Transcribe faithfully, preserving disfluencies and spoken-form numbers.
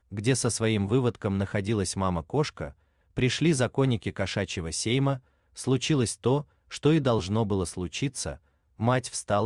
где со своим выводком находилась мама-кошка, пришли законники кошачьего сейма, случилось то, что и должно было случиться, мать встала